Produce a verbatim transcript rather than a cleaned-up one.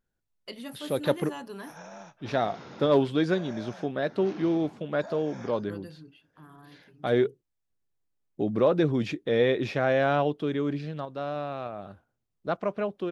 Ele já foi Só que a pro... finalizado, né? Já. Então, os dois animes, o Fullmetal e o Fullmetal Brotherhood. Brotherhood. Ah, entendi. Aí, o Brotherhood é, já é a autoria original da, da própria autora